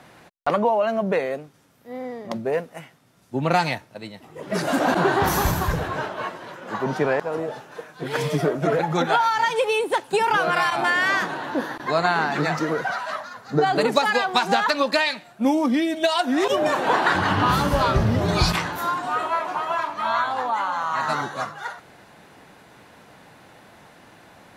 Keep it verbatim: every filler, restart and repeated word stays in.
Karena gue awalnya ngeband. Hmm. Ngeband, eh. Bumerang ya tadinya? Dikuncir aja kali ya. Gue orang jadi insecure lama-lama. Gue nanya. Tadi pas gua, pas dateng gue kira yang Nuhina Hina. Mawang. Mawang. Ternyata bukan.